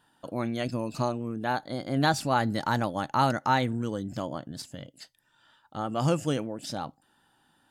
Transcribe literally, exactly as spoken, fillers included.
Onyeka Okongwu. That and, and that's why I, I don't like. I I really don't like this pick. Uh, but hopefully it works out.